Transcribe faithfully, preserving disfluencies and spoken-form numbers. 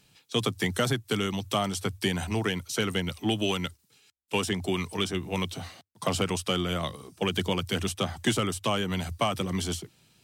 Se otettiin käsittelyyn, mutta äänestettiin nurin selvin luvuin, toisin kuin olisi voinut kansanedustajille ja poliitikoille tehdystä kyselystä aiemmin päätellä, missä